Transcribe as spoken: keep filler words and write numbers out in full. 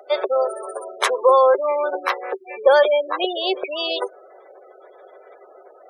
تو بارون داره میپی